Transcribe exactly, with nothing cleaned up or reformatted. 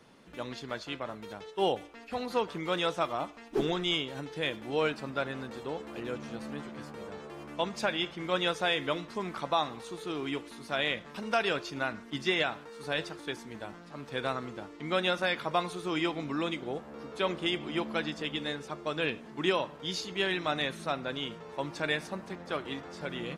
명심하시기 바랍니다. 또 평소 김건희 여사가 동훈이한테 무얼 전달했는지도 알려주셨으면 좋겠습니다. 검찰이 김건희 여사의 명품 가방 수수 의혹 수사에 한 달여 지난 이제야 수사에 착수했습니다. 참 대단합니다. 김건희 여사의 가방 수수 의혹은 물론이고 국정 개입 의혹까지 제기된 사건을 무려 이십여일 만에 수사한다니 검찰의 선택적 일처리에